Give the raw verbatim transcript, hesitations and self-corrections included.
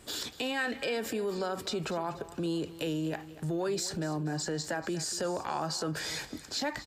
And if you would love to drop me a voicemail message, that'd be so awesome. Check